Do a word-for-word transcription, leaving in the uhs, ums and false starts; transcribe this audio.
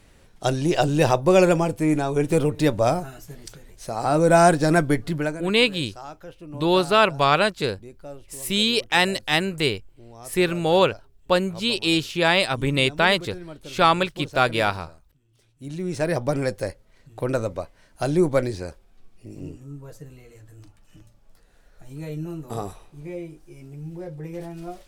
ಅಲ್ಲಿ ಅಲ್ಲಿ ಹಬ್ಬಗಳೆಲ್ಲ ಮಾಡ್ತೀವಿ ನಾವು, ಹೇಳ್ತೇವೆ ರೊಟ್ಟಿ ಹಬ್ಬ, ಸಾವಿರಾರು ಜನ ಬೆಟ್ಟಿ ಬೆಳಗ उनेंगी दो ज्हार बारां च सी एन एन दे सिरमौर पंजी एशियाई अभिनेताएं च शामिल किया गया है। ಇಲ್ಲಿ ಈ ಸಾರಿ ಹಬ್ಬ ನಡೆಯುತ್ತೆ ಕೊಂಡದ ಹಬ್ಬ, ಅಲ್ಲಿಗೂ ಬನ್ನಿ ಸರ್. ನಿಮ್ಮ ಭಾಷೆಯಲ್ಲಿ ಹೇಳಿ ಅದನ್ನು. ಈಗ ಇನ್ನೊಂದು, ಈಗ ನಿಮ್ಗೆ ಬೆಳಗ್ಗೆ ರಂಗ